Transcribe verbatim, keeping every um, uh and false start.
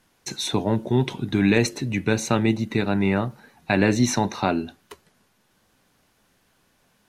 Cette espèce se rencontre de l'Est du bassin méditerranéen à l'Asie centrale.